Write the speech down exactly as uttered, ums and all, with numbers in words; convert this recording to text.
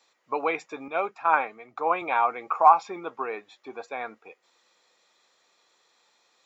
but wasted no time in going out and crossing the bridge to the sandpit.